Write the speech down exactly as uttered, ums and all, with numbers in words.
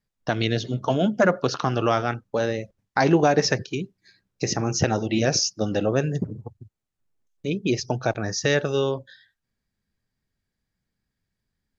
También es muy común, pero pues cuando lo hagan puede... Hay lugares aquí que se llaman senadurías donde lo venden, ¿sí? Y es con carne de cerdo.